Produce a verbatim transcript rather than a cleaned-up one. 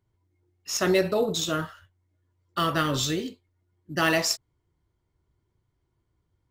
ça met d'autres gens en danger dans la